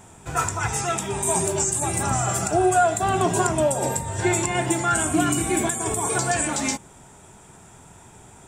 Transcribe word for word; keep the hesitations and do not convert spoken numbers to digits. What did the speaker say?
Tá passando por porta da sua casa. O Elmano falou. Quem é de Maranguape que vai pra Fortaleza?